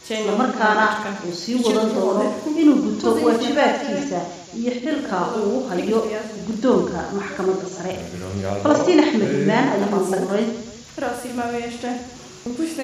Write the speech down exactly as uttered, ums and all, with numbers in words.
isla markaana uu sii wadan doono inuu guto waajibaadkiisa iyo xilka uu hayo guddoonka maxkamadda sare. Falastiin Axmed Imaan ayaa